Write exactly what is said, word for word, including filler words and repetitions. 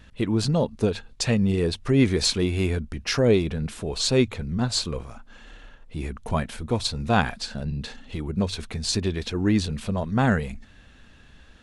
It was not that ten years previously he had betrayed and forsaken Maslova. He had quite forgotten that, and he would not have considered it a reason for not marrying.